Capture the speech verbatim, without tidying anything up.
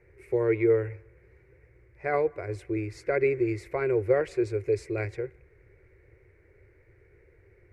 for your help as we study these final verses of this letter.